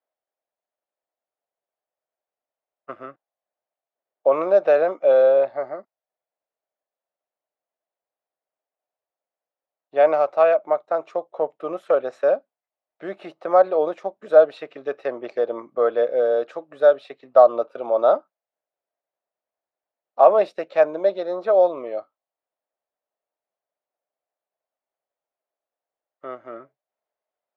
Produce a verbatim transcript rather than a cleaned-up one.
Hı hı. Ona ne derim? Eee Hı hı. Yani, hata yapmaktan çok korktuğunu söylese büyük ihtimalle onu çok güzel bir şekilde tembihlerim. Böyle, eee, çok güzel bir şekilde anlatırım ona. Ama, işte, kendime gelince olmuyor. Hı hı.